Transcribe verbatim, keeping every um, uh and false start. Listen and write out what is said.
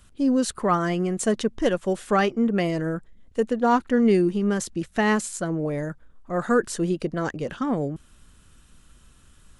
He was crying in such a pitiful, frightened manner that the doctor knew he must be fast somewhere or hurt so he could not get home.